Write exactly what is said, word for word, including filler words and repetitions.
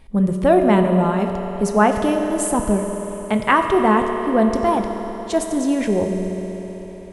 When the third man arrived, his wife gave him his supper, and after that he went to bed, just as usual.